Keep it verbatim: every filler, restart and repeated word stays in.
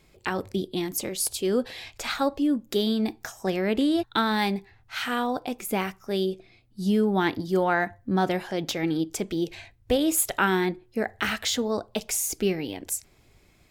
out the answers to, to help you gain clarity on how exactly you want your motherhood journey to be based on your actual experience.